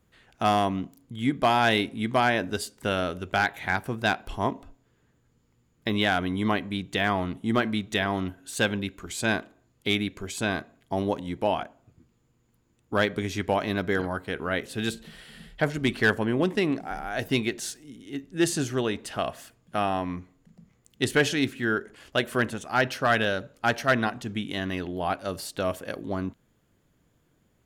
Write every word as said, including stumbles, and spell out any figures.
Um, you buy you buy the the the back half of that pump, and yeah, I mean you might be down you might be down seventy percent, eighty percent on what you bought, right? Because you bought in a bear market, right? So just have to be careful. I mean, one thing I think it's it, this is really tough, um, especially if you're like, for instance, I try to I try not to be in a lot of stuff at one.